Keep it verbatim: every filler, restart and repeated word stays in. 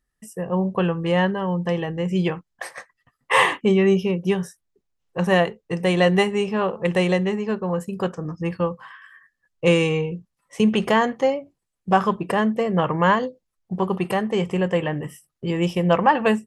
un colombiano, un tailandés y yo. Y yo dije, Dios, o sea, el tailandés dijo, el tailandés dijo como cinco tonos, dijo eh, sin picante, bajo picante, normal, un poco picante y estilo tailandés. Y yo dije, normal, pues.